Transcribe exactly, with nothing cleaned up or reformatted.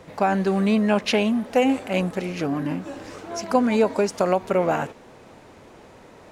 Quando un innocente è in prigione, siccome io questo l'ho provato.